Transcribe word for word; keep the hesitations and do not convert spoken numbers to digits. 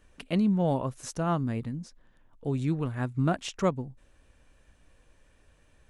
any more of the Star Maidens, or you will have much trouble.